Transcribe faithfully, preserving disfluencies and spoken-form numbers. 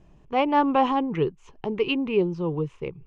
They number hundreds, and the Indians are with them.